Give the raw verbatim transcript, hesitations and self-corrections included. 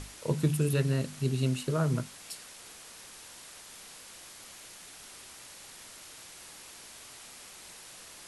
O kültür üzerine diyebileceğim bir şey var mı?